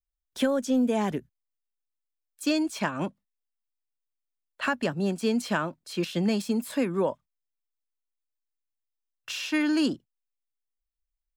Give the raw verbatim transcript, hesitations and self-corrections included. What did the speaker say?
強靭である。坚强。他表面坚强，其实内心脆弱。吃力。